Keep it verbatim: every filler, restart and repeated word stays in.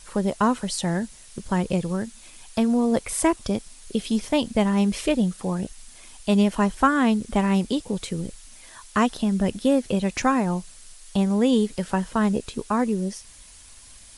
for the offer, sir," replied Edward, "and will accept it if you think that I am fitting for it, and if I find that I am equal to it. I can but give it a trial, and leave if I find it too arduous.